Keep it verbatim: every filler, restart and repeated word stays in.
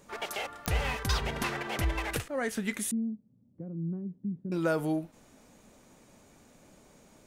All right, so you can see got a nice decent level.